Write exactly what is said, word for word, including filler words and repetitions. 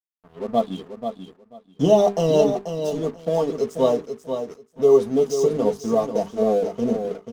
What about you? What about you? What about you? Yeah, and, yeah, and to your point, it's like it's like there was mixed signals throughout that whole interview.